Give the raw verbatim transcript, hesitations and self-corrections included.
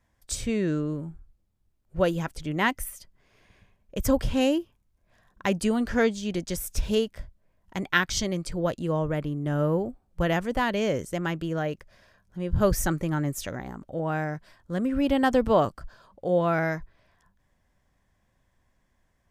to what you have to do next. It's okay. I do encourage you to just take an action into what you already know, whatever that is. It might be like, let me post something on Instagram, or let me read another book, or